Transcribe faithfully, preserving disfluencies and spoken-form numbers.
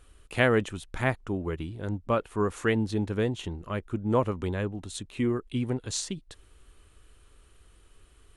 Carriage was packed already, and but for a friend's intervention I could not have been able to secure even a seat.